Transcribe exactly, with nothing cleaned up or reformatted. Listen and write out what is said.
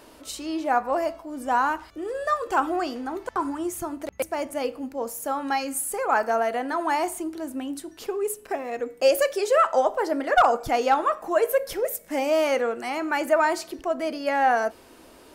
Já vou recusar. Não tá ruim, não tá ruim. São três pets aí com poção, mas sei lá, galera, não é simplesmente o que eu espero. Esse aqui já, opa, já melhorou, que aí é uma coisa que eu espero, né? Mas eu acho que poderia